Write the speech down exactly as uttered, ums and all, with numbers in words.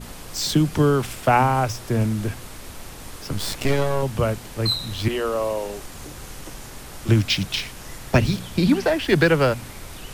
super fast and some skill, but like zero Lucic. But he he was actually a bit of a